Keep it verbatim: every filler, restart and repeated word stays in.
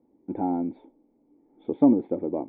times. So some of the stuff I bought